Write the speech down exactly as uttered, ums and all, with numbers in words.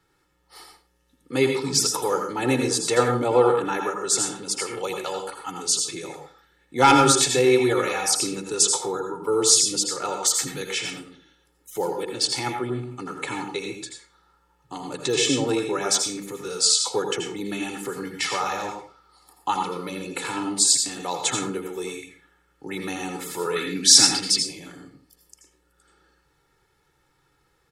May it please the Court, my name is Darren Miller and I represent Mister Lloyd Elk on this appeal. Your Honors, today we are asking that this Court reverse Mister Elk's conviction for witness tampering under count eight. Um, additionally, we're asking for this Court to remand for a new trial on the remaining counts and alternatively remand for a new sentencing hearing.